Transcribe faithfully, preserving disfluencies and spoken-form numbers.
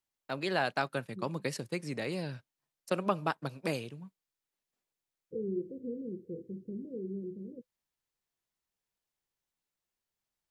Tao nghĩ là tao cần phải có một cái sở thích gì đấy, ờ, cho nó bằng bạn bằng bè, đúng không? Ừ, tao thấy là, kiểu, cuộc sống này nhàm chán này